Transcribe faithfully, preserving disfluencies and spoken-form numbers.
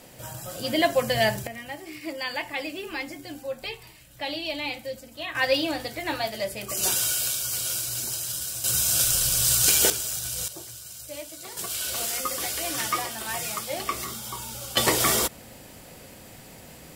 இதுல போட்டு நல்லா கழுவி மஞ்சத்தூள் போட்டு கழுவி எல்லாம் எடுத்து வச்சிருக்கேன். அதையும் வந்துட்டு நம்ம இதுல சேர்த்துக்கலாம். சேர்த்துட்டு ஒரு ரெண்டு தட்டு நல்லா அந்த மாதிரி வந்து